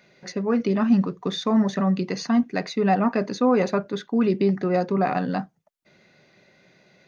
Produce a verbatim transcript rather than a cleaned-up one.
Woldi lahingut, kus soomusrongi dessant läks üle lageda soo ja sattus kuulipilduja tule alla.